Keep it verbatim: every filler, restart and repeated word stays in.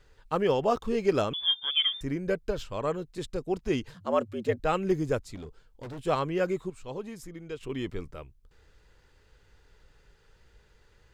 আমি অবাক হয়ে গেলাম সিলিণ্ডারটা সরানোর চেষ্টা করতেই আমার পিঠে টান লেগে যাচ্ছিল, অথচ আমি আগে খুব সহজেই সিলিণ্ডার সরিয়ে ফেলতাম।